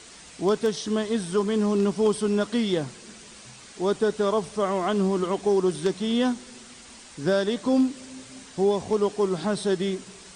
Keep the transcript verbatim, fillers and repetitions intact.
وتشمئز منه النفوس النقية وتترفع عنه العقول الزكية. ذلكم هو خلق الحسد